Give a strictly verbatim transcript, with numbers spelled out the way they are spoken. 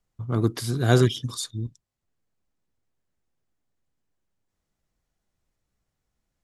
انا كنت هذا الشخص.